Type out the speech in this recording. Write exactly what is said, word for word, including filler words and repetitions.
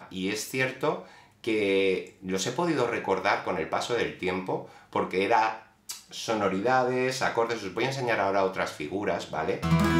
Y es cierto que los he podido recordar con el paso del tiempo, porque era sonoridades, acordes. Os voy a enseñar ahora otras figuras, ¿vale?